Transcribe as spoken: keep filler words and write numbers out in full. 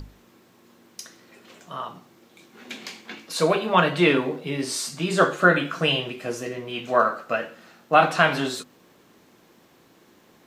Um, so what you want to do is, these are pretty clean because they didn't need work, but a lot of times there's